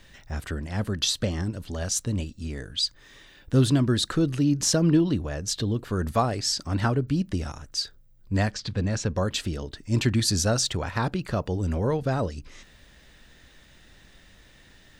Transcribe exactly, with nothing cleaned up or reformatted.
after an average span of less than eight years. Those numbers could lead some newlyweds to look for advice on how to beat the odds. Next, Vanessa Barchfield introduces us to a happy couple in Oro Valley